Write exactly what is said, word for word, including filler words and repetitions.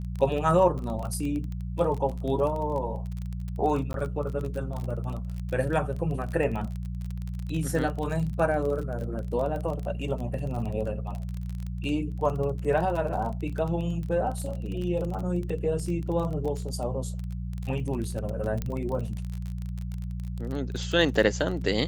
como un adorno, así, pero con puro, uy, no recuerdo ahorita el nombre, hermano, pero es blanco, es como una crema, y se la Ujú. pones para adornar la- toda la torta y lo metes en la nevera, hermano. Y cuando quieras agarrar, picas un pedazo y, hermano, y te queda así toda jugosa, sabrosa. Muy dulce, la verdad, es muy bueno. Mm, Suena interesante, ¿eh?